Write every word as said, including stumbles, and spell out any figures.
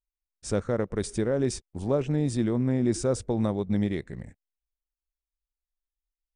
Сахара простирались влажные зеленые леса с полноводными реками.